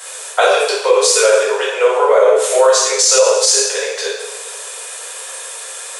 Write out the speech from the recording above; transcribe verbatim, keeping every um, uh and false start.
I live to boast that I've been ridden over by old Forrest himself, said Pennington.